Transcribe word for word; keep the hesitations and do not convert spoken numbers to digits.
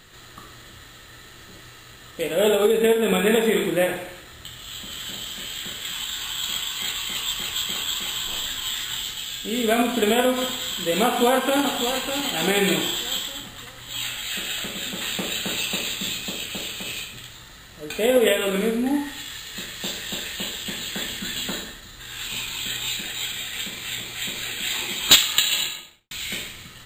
Pero lo voy a hacer de manera circular. Y vamos primero de más fuerza a menos. Volteo y hago lo mismo.